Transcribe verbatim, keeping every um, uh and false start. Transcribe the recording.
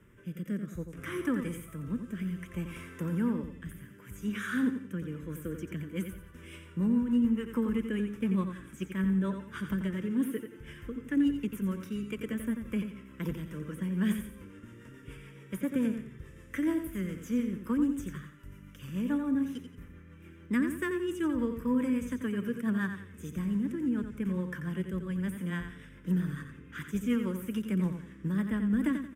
例えば北海道ですともっと早くて土曜朝ごじはんという放送時間です。モーニングコールといっても時間の幅があります。本当にいつも聞いてくださってありがとうございます。さてくがつじゅうごにちは敬老の日。何歳以上を高齢者と呼ぶかは時代などによっても変わると思いますが、今ははちじゅうを過ぎてもまだまだ